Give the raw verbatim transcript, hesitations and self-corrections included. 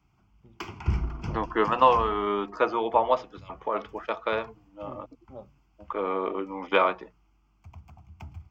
Donc euh, maintenant, euh, treize euros par mois, ça peut être un poil trop cher quand même. Euh, donc, euh, donc je l'ai arrêté.